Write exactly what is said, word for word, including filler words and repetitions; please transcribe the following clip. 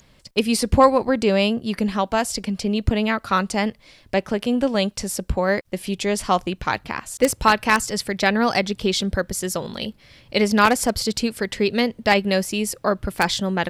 If you support what we're doing, you can help us to continue putting out content by clicking the link to support the Future is Healthy podcast. This podcast is for general education purposes only. It is not a substitute for treatment, diagnoses, or professional medical